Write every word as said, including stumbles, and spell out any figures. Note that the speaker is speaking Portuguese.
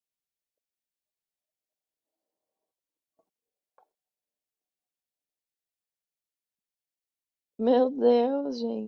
Meu Deus, gente.